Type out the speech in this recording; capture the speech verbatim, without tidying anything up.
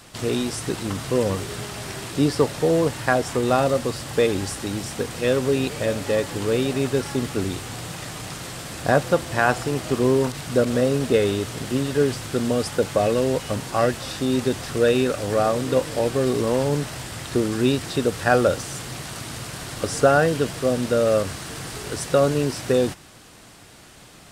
placed in front. This hall has a lot of space, is airy and decorated simply. After passing through the main gate, visitors must follow an arched trail around the overlawn to reach the palace. Aside from the stunning staircase,